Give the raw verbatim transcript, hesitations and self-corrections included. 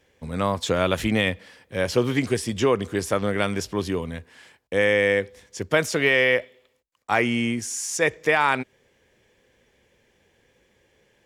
Come no? Cioè alla fine, eh, soprattutto in questi giorni in cui è stata una grande esplosione, eh, se penso che ai sette anni